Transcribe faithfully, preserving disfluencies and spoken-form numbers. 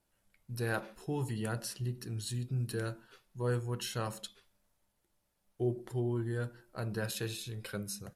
Der Powiat liegt im Süden der Woiwodschaft Opole an der tschechischen Grenze.